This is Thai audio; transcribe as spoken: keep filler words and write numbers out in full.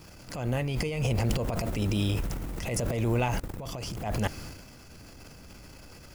ก่อนหน้านี้ก็ยังเห็นทำตัวปกติดีใครจะไปรู้ล่ะว่าเขาคิดแบบไหน